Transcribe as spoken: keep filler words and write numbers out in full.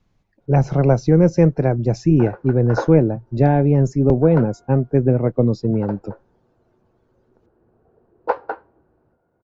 Las relaciones entre Abjasia y Venezuela ya habían sido buenas antes del reconocimiento.